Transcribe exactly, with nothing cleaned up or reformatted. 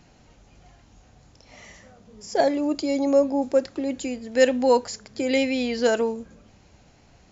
салют я не могу подключить sberbox к телевизору